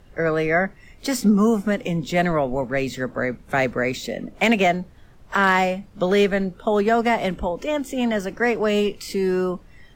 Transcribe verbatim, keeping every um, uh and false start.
earlier, just movement in general will raise your vibration. And again, I believe in pole yoga and pole dancing as a great way to